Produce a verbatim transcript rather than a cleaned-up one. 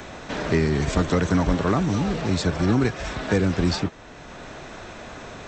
Eh, factores que no controlamos, ¿no? Incertidumbre, pero en principio...